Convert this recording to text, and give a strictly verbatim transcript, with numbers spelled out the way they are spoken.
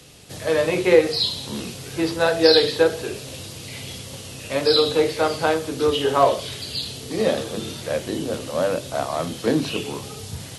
In any case, he's not yet accepted. And it'll take some time to build your house. Yeah, that is on principle.